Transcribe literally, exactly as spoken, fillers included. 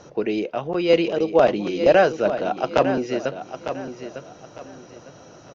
bamukoreye aho yari arwariye yarazaga akamwizeza